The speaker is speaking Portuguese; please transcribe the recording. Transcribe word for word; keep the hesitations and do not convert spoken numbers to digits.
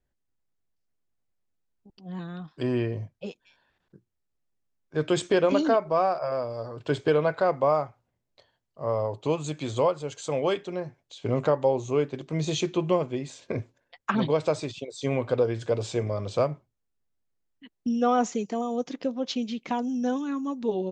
Ah, E é- eu tô esperando sim, acabar, ah, eu tô esperando acabar ah, todos os episódios, acho que são oito, né? Tô esperando acabar os oito ali pra me assistir tudo de uma vez. Não ah, gosto de estar assistindo assim uma cada vez, cada semana, sabe? nossa, então a outra que eu vou te indicar não é uma boa,